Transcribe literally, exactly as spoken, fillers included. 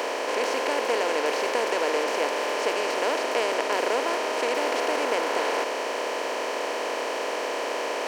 Física de la Universitat de València. Segueix-nos en arroba Fera Experimenta.